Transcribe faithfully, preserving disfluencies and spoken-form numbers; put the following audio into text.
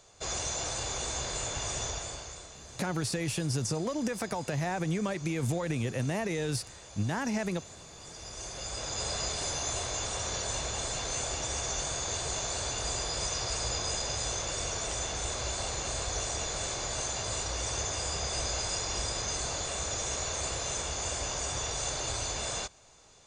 Conversations that's a little difficult to have, and you might be avoiding it, and that is not having a